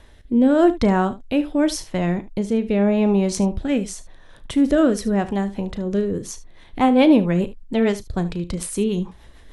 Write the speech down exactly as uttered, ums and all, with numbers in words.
No doubt a horse fair is a very amusing place to those who have nothing to lose. At any rate, there is plenty to see.